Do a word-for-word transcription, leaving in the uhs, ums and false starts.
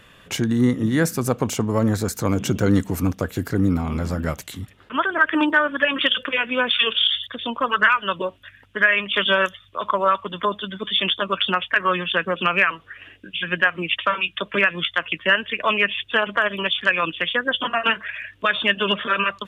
Czyli jest to zapotrzebowanie ze strony czytelników na takie kryminalne zagadki. Może na kryminały wydaje mi się, że pojawiła się już stosunkowo dawno, bo wydaje mi się, że około roku dwa tysiące trzynastego już jak rozmawiałam z wydawnictwami, to pojawił się taki trend i on jest coraz bardziej nasilający się. Zresztą mamy właśnie dużo formatów